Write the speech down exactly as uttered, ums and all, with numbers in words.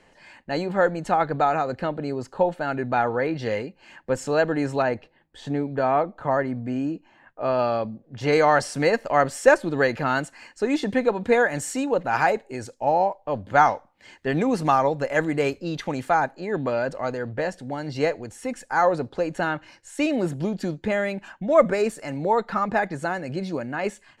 Now, you've heard me talk about how the company was co-founded by Ray J, but celebrities like Snoop Dogg, Cardi B, uh, J R Smith are obsessed with Raycons, so you should pick up a pair and see what the hype is all about. Their newest model, the Everyday E twenty-five earbuds, are their best ones yet, with six hours of playtime, seamless Bluetooth pairing, more bass, and more compact design that gives you a nice